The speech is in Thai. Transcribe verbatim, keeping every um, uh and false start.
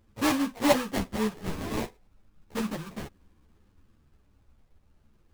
คุณควรจะไปหาคุณสันติ